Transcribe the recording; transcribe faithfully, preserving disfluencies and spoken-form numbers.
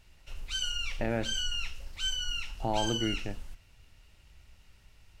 Evet. Pahalı bir ülke.